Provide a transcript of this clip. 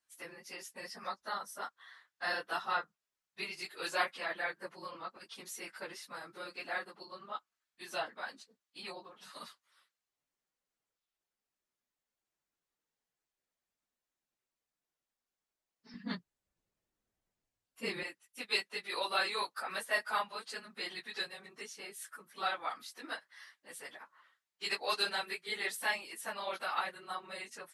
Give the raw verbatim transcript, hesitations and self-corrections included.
sistemin içerisinde yaşamaktansa e, daha biricik özerk yerlerde bulunmak ve kimseye karışmayan bölgelerde bulunmak güzel bence. İyi olurdu. Tibet, Tibet'te bir olay yok. Mesela Kamboçya'nın belli bir döneminde şey sıkıntılar varmış değil mi? Mesela gidip o dönemde gelirsen sen orada aydınlanmaya çalış